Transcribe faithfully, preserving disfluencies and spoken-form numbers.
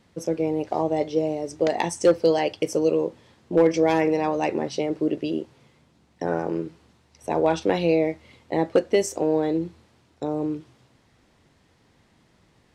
it's organic, all that jazz, but I still feel like it's a little more drying than I would like my shampoo to be. Um, so I washed my hair, and I put this on. Um,